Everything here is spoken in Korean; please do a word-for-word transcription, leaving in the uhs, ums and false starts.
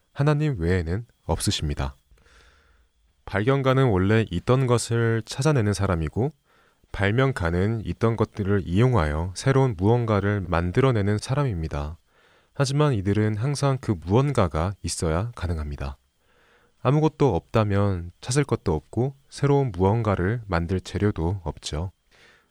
하나님 외에는 없으십니다. 발견가는 원래 있던 것을 찾아내는 사람이고 발명가는 있던 것들을 이용하여 새로운 무언가를 만들어내는 사람입니다. 하지만 이들은 항상 그 무언가가 있어야 가능합니다. 아무것도 없다면 찾을 것도 없고 새로운 무언가를 만들 재료도 없죠.